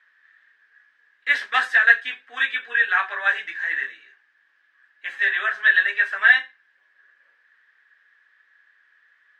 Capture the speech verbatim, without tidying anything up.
इस बस चालक की पूरी की पूरी लापरवाही दिखाई दे रही है। इससे रिवर्स में लेने के समय